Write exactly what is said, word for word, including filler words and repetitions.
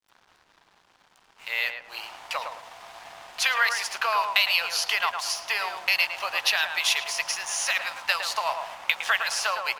Here we go. Two races to go. Enio Skin Up still in it for the championship. Sixth and seventh, they'll start in front of Selby.